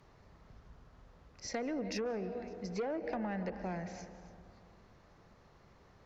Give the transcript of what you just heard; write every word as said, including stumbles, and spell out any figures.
салют джой сделай команда класс